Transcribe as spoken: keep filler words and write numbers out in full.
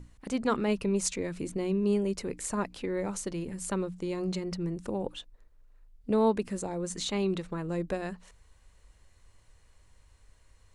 I did not make a mystery of his name merely to excite curiosity, as some of the young gentlemen thought, nor because I was ashamed of my low birth.